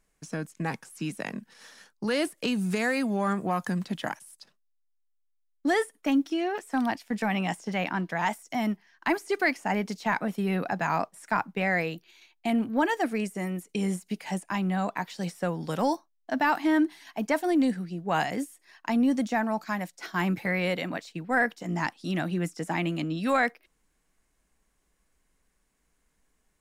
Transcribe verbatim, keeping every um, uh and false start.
episodes next season. Liz, a very warm welcome to Dressed. Liz, thank you so much for joining us today on Dressed. And I'm super excited to chat with you about Scott Barry. And one of the reasons is because I know actually so little about him. I definitely knew who he was. I knew the general kind of time period in which he worked and that, you know, he was designing in New York.